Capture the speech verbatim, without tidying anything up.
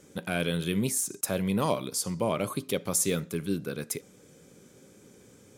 är en remissterminal som bara skickar patienter vidare till